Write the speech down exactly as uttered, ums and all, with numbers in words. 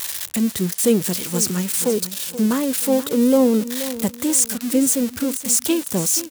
And to think that it was my fault, my fault alone, that this convincing proof escaped us.